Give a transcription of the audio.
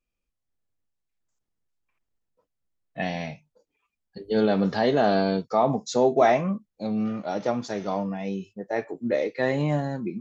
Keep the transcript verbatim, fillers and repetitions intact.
À, hình như là mình thấy là có một số quán ừm, ở trong Sài Gòn này người ta cũng để cái ờ, biển